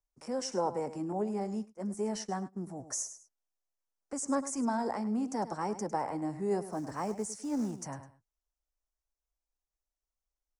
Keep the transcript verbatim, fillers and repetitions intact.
Kirschlorbeergenolie liegt im sehr schlanken Wuchs. Bis maximal ein Meter Breite bei einer Höhe von drei bis vier Meter.